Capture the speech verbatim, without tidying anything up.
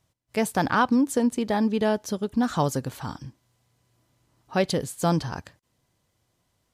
Gestern Abend sind sie dann wieder zurück nach Hause gefahren. Heute ist Sonntag.